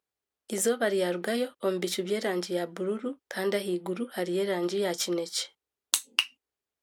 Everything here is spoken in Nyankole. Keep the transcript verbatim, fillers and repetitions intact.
Eizooba ryarugayo omu bicu by'erangi ya bururu kandi ahaiguru hariyo erangi ya kinekye.